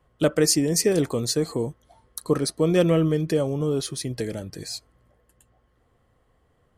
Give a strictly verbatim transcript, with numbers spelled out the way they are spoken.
La presidencia del Consejo corresponde anualmente a uno de sus integrantes.